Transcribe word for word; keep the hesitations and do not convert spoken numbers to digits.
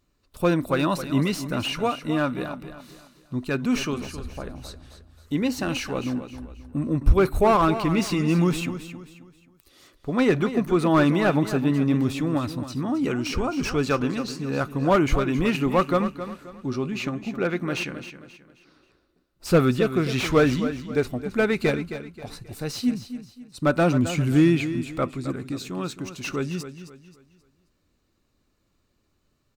Troisième croyance, aimer c'est un choix et un verbe. Donc il y a deux choses dans cette croyance. Aimer c'est un choix, donc on, on pourrait croire hein, qu'aimer c'est une émotion. Pour moi il y a deux composants à aimer avant que ça devienne une émotion ou un sentiment. Il y a le choix de choisir d'aimer, c'est-à-dire que moi le choix d'aimer je le vois comme aujourd'hui je suis en couple avec ma chérie. Ça veut dire que j'ai choisi d'être en couple avec elle. Alors c'était facile. Ce matin je me suis levé, je ne me suis pas posé la question, est-ce que je te choisis ?